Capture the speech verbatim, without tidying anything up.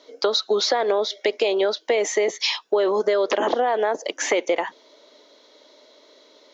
gusanos, pequeños peces, huevos de otras ranas, etcétera.